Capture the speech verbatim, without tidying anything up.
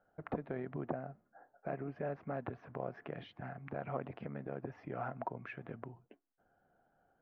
ابتدایی بودم و روزی از مدرسه بازگشتم در حالی که مداد سیاهم گم شده بود.